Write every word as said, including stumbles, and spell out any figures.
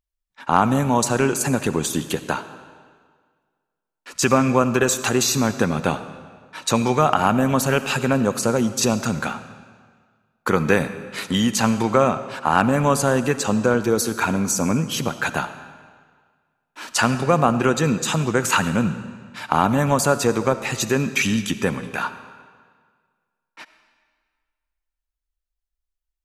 암행어사를 생각해 볼 수 있겠다. 지방관들의 수탈이 심할 때마다 정부가 암행어사를 파견한 역사가 있지 않던가. 그런데 이 장부가 암행어사에게 전달되었을 가능성은 희박하다. 장부가 만들어진 천구백사 년은 암행어사 제도가 폐지된 뒤이기 때문이다.